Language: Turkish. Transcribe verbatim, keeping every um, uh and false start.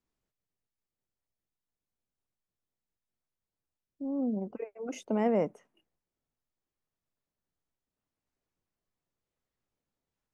Hmm, duymuştum, evet.